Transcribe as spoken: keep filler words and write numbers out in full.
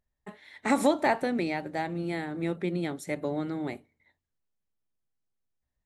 A votar também, a dar a minha, minha opinião, se é bom ou não é.